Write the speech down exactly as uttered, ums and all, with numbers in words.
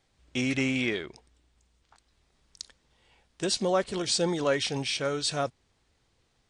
E D U. This molecular simulation shows how